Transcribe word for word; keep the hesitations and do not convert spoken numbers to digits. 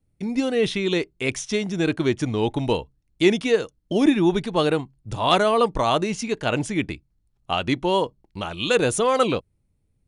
ഇന്തോനേഷ്യയിലെ exchange നിരക്ക് വെച്ച് നോക്കുമ്പോ എനിക്ക് ഒരു രൂപയ്ക്ക് പകരം ധാരാളം പ്രാദേശിക കറൻസി കിട്ടി. അതിപ്പോ നല്ല രസമാണല്ലോ.